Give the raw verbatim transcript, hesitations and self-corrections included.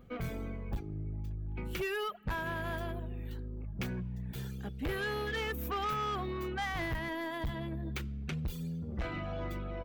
You are a beautiful man.